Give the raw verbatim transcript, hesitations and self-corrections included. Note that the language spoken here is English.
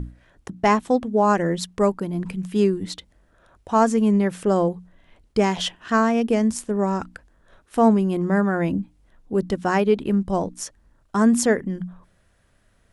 the baffled waters, broken and confused, pausing in their flow, dash high against the rock, foaming and murmuring, with divided impulse, uncertain